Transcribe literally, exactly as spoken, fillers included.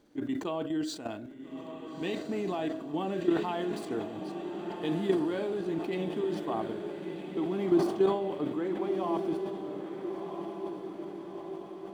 to be called your son. Make me like one of your hired servants. And he arose and came to his father. But when he was still a great way off, his